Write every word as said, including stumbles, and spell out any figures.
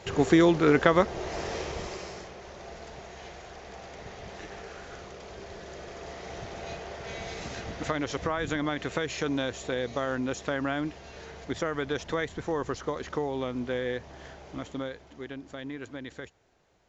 Schofield, recover. We found a surprising amount of fish in this uh, burn this time round. We surveyed this twice before for Scottish coal, and uh, I must admit we didn't find near as many fish.